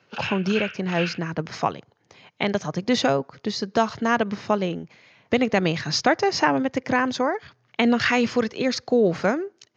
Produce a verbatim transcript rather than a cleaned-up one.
gewoon direct in huis na de bevalling. En dat had ik dus ook. Dus de dag na de bevalling ben ik daarmee gaan starten samen met de kraamzorg. En dan ga je voor het eerst kolven.